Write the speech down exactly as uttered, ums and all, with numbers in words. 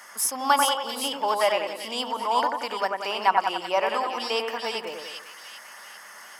ಸುಮ್ಮನೆ ಇಲ್ಲಿ ಹೋದರೆ ನೀವು ನೋಡುತ್ತಿರುವಂತೆ ನಮಗೆ ಎರಡು ಉಲ್ಲೇಖಗಳಿವೆ.